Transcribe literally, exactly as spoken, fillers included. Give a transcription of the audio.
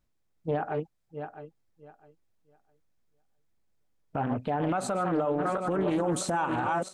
يا أي يا أي فاهمك، يعني مثلا لو كل يوم ساعة